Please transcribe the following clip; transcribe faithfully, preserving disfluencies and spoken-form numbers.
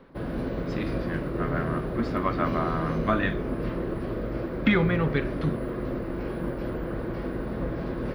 Sì, sì, sì, vabbè, ma questa cosa va, vale più o meno per tutti.